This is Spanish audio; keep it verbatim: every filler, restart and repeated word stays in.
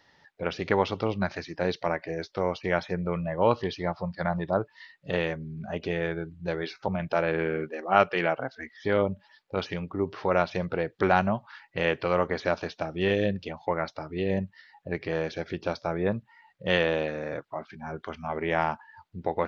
Pero sí que vosotros necesitáis para que esto siga siendo un negocio y siga funcionando y tal, eh, hay que, debéis fomentar el debate y la reflexión. Entonces, si un club fuera siempre plano, eh, todo lo que se hace está bien, quien juega está bien, el que se ficha está bien, eh, pues al final pues no habría un poco